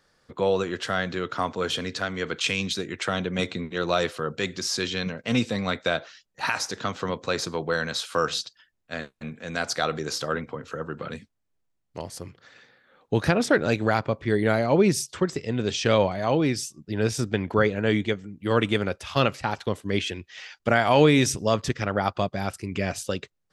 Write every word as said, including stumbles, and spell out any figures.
goal that you're trying to accomplish, anytime you have a change that you're trying to make in your life or a big decision or anything like that, it has to come from a place of awareness first. And, and that's got to be the starting point for everybody. Awesome. We'll kind of start to like wrap up here. You know, I always, towards the end of the show, I always, you know, this has been great. I know you give, you're already given a ton of tactical information, but I always love to kind of wrap up asking guests, like,